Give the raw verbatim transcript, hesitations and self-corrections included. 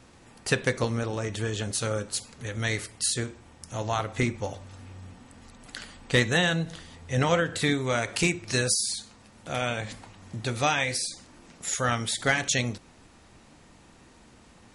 typical middle-age vision, so it's it may suit a lot of people. Okay, then in order to uh, keep this uh, device from scratching